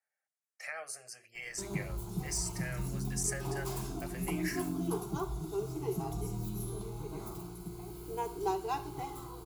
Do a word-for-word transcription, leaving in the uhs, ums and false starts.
Thousands of years ago, this town was the center of a nation.